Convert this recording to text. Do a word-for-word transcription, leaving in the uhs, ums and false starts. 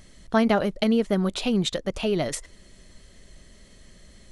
Find out if any of them were changed at the tailor's.